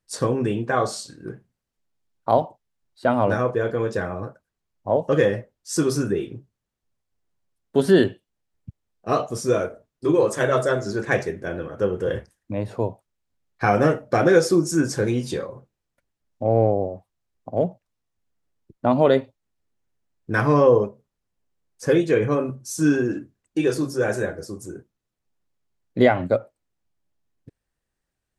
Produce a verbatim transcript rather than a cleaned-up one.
从零到十，好，想好了。然后不要跟我讲哦。好，OK，是不是零？不是，啊，不是啊。如果我猜到这样子就太简单了嘛，对不对？没错。好，那把那个数字乘以九，哦，好，然后嘞，然后乘以九以后是一个数字还是两个数字？两个。